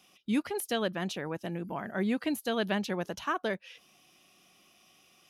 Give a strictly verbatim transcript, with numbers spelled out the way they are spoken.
you can still adventure with a newborn, or you can still adventure with a toddler.